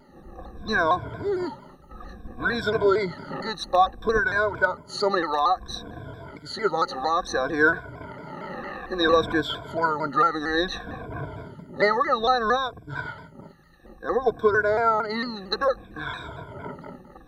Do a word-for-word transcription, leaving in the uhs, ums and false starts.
you know, reasonably good spot to put her down without so many rocks. You can see there's lots of rocks out here in the illustrious four oh one driving range. And we're going to line her up, and we're going to put her down in the dirt.